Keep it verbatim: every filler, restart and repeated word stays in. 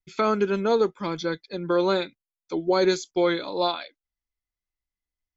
he founded another project in Berlin, The Whitest Boy Alive.